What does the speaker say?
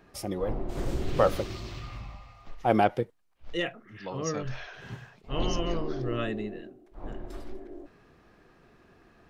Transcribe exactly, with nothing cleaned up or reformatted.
Anyway, perfect. I'm epic. Yeah. All right. Alrighty then.